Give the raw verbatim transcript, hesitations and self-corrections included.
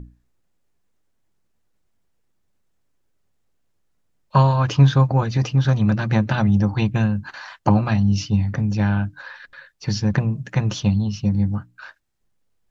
哦，听说过，就听说你们那边大米都会更饱满一些，更加就是更更甜一些，对吗？